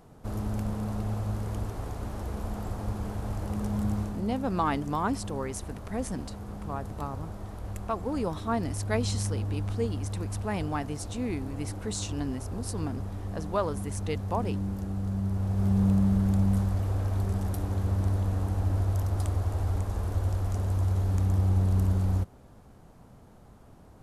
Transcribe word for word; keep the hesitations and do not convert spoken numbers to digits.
Never mind my stories for the present, replied the barber. But will your highness graciously be pleased to explain why this Jew, this Christian and this Mussulman, as well as this dead body?